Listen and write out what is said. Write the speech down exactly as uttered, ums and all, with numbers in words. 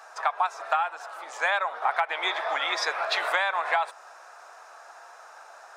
capacitadas que fizeram academia de polícia, tiveram já